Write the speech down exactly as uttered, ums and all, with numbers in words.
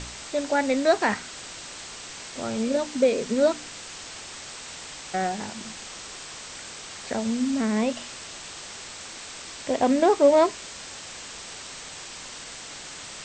Liên quan đến nước à? Vòi nước, bể nước, à, chống mái, cái ấm nước đúng không?